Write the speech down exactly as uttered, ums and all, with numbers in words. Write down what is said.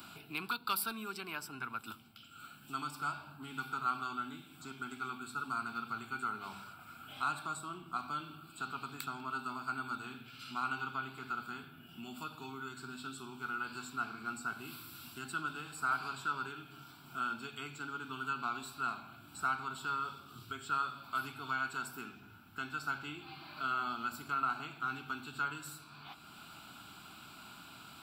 नेमकं कसं नियोजन या संदर्भातलं? नमस्कार, मी doctor Ram Rawlani, chief medical officer महानगरपालिका जळगाव. आजपासून आपण छत्रपती शाहू महाराज दवाखान्यामध्ये महानगरपालिकेतर्फे मोफत कोविड वॅक्सिनेशन सुरू केलेलं आहे ज्येष्ठ नागरिकांसाठी. याच्यामध्ये साठ वर्षावरील जे एक जानेवारी दोन हजार बावीसला साठ वर्षापेक्षा अधिक वयाचे असतील त्यांच्यासाठी लसीकरण आहे आणि पंचेचाळीस